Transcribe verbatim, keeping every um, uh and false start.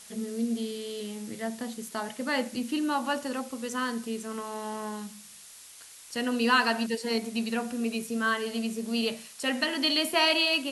quindi in realtà ci sta, perché poi i film a volte troppo pesanti sono... Cioè non mi va, capito? Cioè ti devi troppo immedesimare, devi seguire. Cioè il bello delle serie che